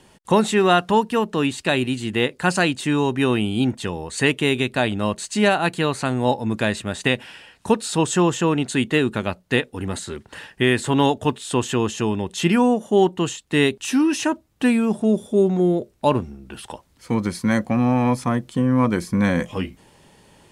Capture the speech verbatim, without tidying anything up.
今週は東京都医師会理事で葛西中央病院院長、整形外科医の土屋昭夫さんをお迎えしまして、骨粗しょう症について伺っております。えー、その骨粗しょう症の治療法として注射っていう方法もあるんですか？そうですね、この最近はですね、はい、